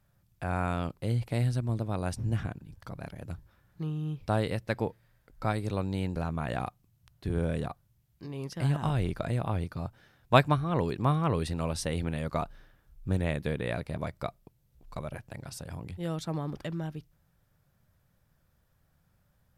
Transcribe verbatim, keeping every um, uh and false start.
Ää, ehkä eihän samalla tavalla edes nähdä niitä kavereita. Niin. Tai että kun kaikilla on niin lämä ja työ ja niin, ei ole aikaa, ei ole aikaa. Vaikka mä, haluin, mä haluaisin olla se ihminen, joka menee töiden jälkeen vaikka kavereiden kanssa johonkin. Joo, sama, mutta en mä vittu.